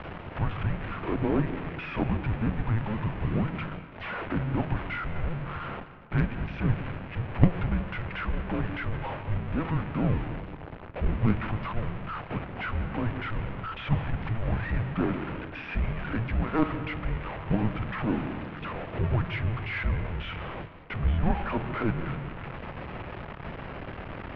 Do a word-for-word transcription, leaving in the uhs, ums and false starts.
What you choose to be your companion.